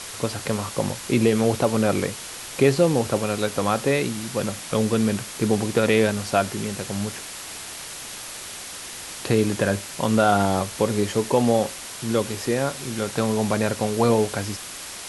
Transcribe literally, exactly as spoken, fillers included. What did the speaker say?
cosas que más como. Y le me gusta ponerle queso, me gusta ponerle tomate y bueno, algún condimento, tipo un poquito de orégano, sal, pimienta, como mucho. Sí, literal. Onda, porque yo como lo que sea y lo tengo que acompañar con huevo casi